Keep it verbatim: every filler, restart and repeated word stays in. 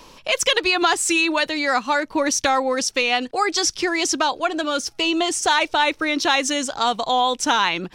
It's going to be a must-see whether you're a hardcore Star Wars fan or just curious about one of the most famous sci-fi franchises of all time.